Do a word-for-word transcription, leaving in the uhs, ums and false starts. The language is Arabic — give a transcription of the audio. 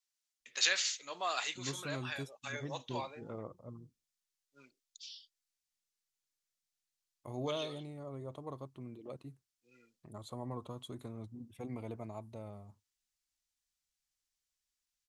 انت شايف ان هم هيجوا في يوم بص من انا الايام الديسك هي- هيد هيغطوا علينا؟ آه، آه، مم. هو قول لي قول لي. يعني يعتبر غطوا من دلوقتي. مم. يعني عصام عمر وطه دسوقي كانوا نازلين بفيلم غالبا عدى